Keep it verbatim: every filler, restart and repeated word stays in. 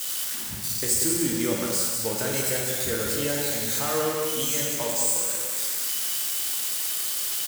Estudio idiomas, botánica, geología en Harrow y en Oxford.